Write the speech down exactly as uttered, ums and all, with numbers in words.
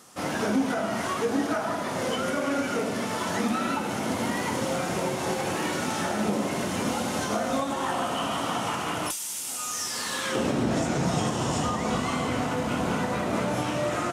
Terbuka, terbuka.